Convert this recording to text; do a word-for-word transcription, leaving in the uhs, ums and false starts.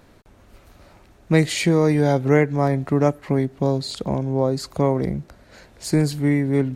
Make sure you have read my introductory post on voice coding, since we will